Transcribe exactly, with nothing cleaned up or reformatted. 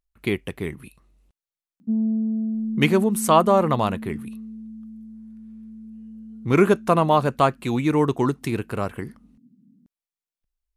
கேட்ட கேள்வி. மிகவும் சாதாரணமான கேள்வி. மிருகத்தனமாக தாக்கி உயிரோடு கொளுத்தி இருக்கிறார்கள்.